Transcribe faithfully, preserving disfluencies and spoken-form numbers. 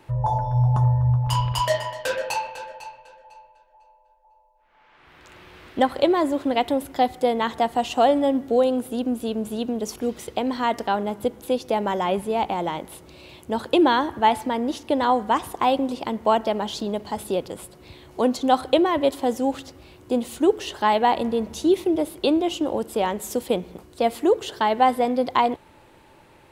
Noch immer suchen Rettungskräfte nach der verschollenen Boeing sieben sieben sieben des Flugs M H dreihundertsiebzig der Malaysia Airlines. Noch immer weiß man nicht genau, was eigentlich an Bord der Maschine passiert ist. Und noch immer wird versucht, den Flugschreiber in den Tiefen des Indischen Ozeans zu finden. Der Flugschreiber sendet ein